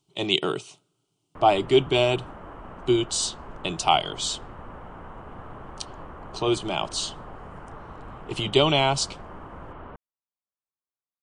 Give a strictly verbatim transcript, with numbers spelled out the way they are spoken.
and the earth. Buy a good bed, boots, and tires. Closed mouths. If you don't ask,